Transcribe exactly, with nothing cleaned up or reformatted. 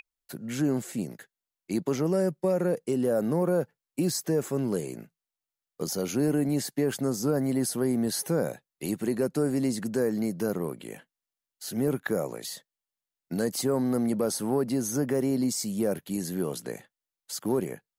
Джим Финк и пожилая пара Элеонора и Стефан Лейн. Пассажиры неспешно заняли свои места и приготовились к дальней дороге. Смеркалось. На темном небосводе загорелись яркие звезды. Вскоре